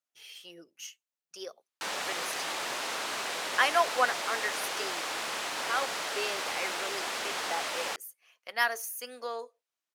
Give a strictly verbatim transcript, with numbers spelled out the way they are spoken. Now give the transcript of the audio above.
huge deal for this team. I don't want to understate how big I really think that is. That not a single